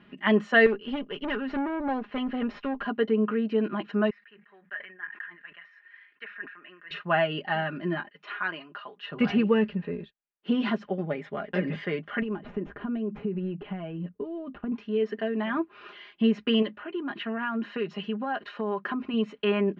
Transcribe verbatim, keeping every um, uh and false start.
and so he, you know, it was a normal thing for him, store cupboard ingredient, like for most people, but in that kind of, I guess, different from English way, um, in that Italian culture way. Did he work in food? He has always worked okay. in food, pretty much since coming to the U K, oh, twenty years ago now. He's been pretty much around food. So he worked for companies in